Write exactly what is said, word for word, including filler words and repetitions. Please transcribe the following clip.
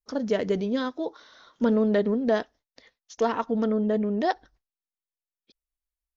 kerja. Jadinya aku menunda-nunda. Setelah aku menunda-nunda,